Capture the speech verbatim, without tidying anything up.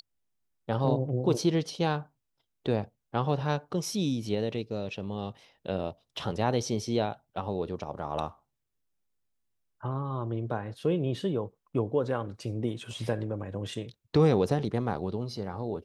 然哦后过期哦日期啊，对，然后它更细一节的这个什么呃厂家的信息啊，然后我就找不着了。啊，明白。所以你是有有过这样的经历，就是在那边买东西。对，我在里边买过东西，然后我